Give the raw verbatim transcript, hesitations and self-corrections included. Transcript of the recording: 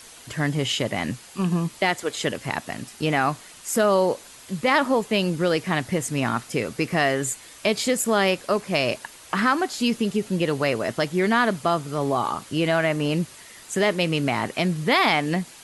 turned his shit in. Mm-hmm. That's what should have happened, you know? So that whole thing really kind of pissed me off too, because it's just like, okay, how much do you think you can get away with? Like, you're not above the law, you know what I mean? So that made me mad. And then